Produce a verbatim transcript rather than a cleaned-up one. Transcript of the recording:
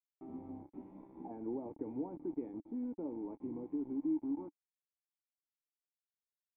And welcome once again to the Lucky Mojo Hoodoo Brewer